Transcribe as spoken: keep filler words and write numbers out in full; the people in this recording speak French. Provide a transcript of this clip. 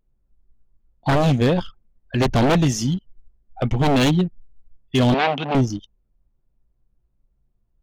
En hiver, elle est en Malaisie, à Brunei et en Indonésie.